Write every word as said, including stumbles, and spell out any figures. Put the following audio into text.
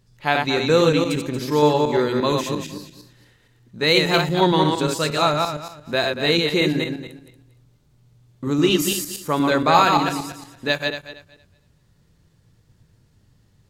have the ability to control your emotions. They have hormones just like us that they can release from their bodies that